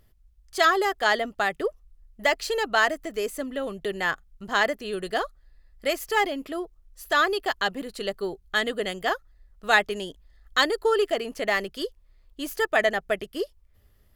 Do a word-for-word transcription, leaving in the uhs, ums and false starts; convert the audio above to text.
చాలా కాలం పాటు దక్షిణ భారతదేశంలో ఉంటున్న భారతీయుడుగా, రెస్టారెంట్లు స్థానిక అభిరుచులకు అనుగుణంగా వాటిని అనుకూలీకరించడానికి ఇష్టపడనప్పటికీ,